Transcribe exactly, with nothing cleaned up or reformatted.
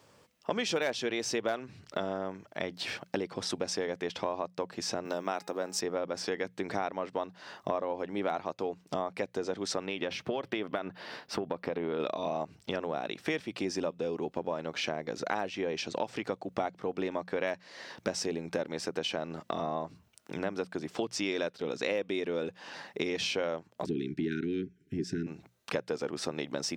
A műsor első részében uh, egy elég hosszú beszélgetést hallhattok, hiszen Márta Bencével beszélgettünk hármasban arról, hogy mi várható a kétezer-huszonnégyes sportévben. Szóba kerül a januári férfi kézilabda Európa-bajnokság, az Ázsia és az Afrika kupák problémaköre. Beszélünk természetesen a nemzetközi foci életről, az é béről és az olimpiáról, hiszen kétezer-huszonnégyben